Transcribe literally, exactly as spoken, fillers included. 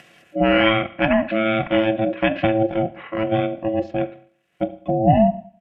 my energy and intention of having almost like a goal